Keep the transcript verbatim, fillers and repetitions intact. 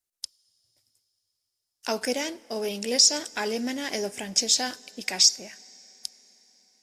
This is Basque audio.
Aukeran, hobe ingelesa, alemana edo frantsesa ikastea.